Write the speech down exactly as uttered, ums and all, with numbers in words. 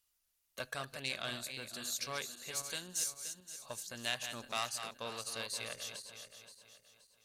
The company owns the Detroit Pistons of the National Basketball Association.